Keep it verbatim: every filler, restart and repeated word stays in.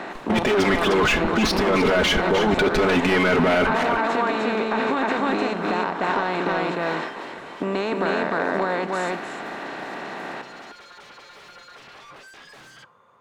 Vitéz Miklós, Puszti András, Bahut ötvenegy Gamer Bar. Neighbor, where it's